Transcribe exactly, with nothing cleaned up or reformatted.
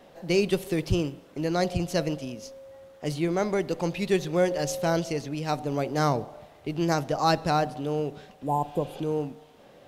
the age of thirteen, in the nineteen seventies. As you remember, the computers weren't as fancy as we have them right now. They didn't have the iPads, no laptops, no